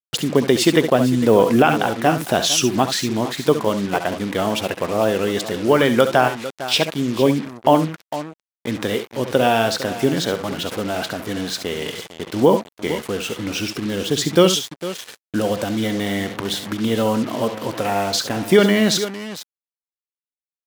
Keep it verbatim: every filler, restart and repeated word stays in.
cincuenta y siete cuando Land alcanza su máximo éxito con la canción que vamos a recordar de hoy, este Wole Lotta Shaking Going On, entre otras canciones. Bueno, esa fue una de las canciones que, que tuvo, que fue uno de sus primeros éxitos. Luego también eh, pues vinieron o- otras canciones